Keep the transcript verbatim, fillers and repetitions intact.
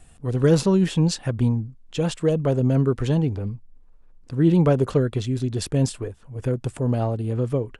Where the resolutions have been just read by the member presenting them, the reading by the clerk is usually dispensed with, without the formality of a vote.